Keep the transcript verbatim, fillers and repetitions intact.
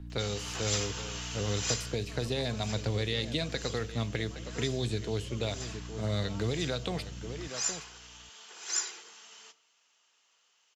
с, так сказать, хозяином этого реагента, который к нам при, привозит его сюда, говорили о том, что...